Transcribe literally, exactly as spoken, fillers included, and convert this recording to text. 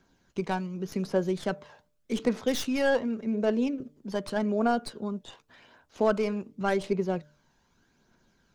gegangen, beziehungsweise ich habe, ich bin frisch hier in, in Berlin seit einem Monat und vor dem war ich, wie gesagt,